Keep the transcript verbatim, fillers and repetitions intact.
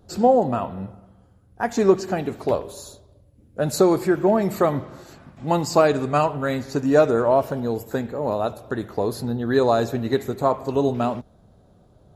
Small mountain actually looks kind of close. And so if you're going from one side of the mountain range to the other, often you'll think, oh, well, that's pretty close. And then you realize when you get to the top of the little mountain,